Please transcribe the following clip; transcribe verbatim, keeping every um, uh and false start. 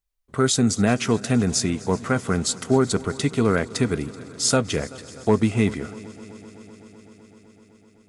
person's natural tendency or preference towards a particular activity, subject, or behavior.